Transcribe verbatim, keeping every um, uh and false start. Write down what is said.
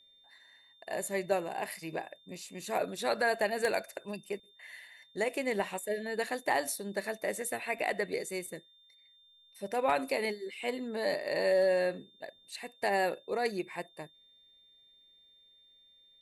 آه، صيدلة اخري بقى، مش مش ه- مش هقدر اتنازل اكتر من كده. لكن اللي حصل ان انا دخلت ألسن، دخلت اساسا حاجة ادبي اساسا. فطبعا كان الحلم آه، مش حتى قريب حتى.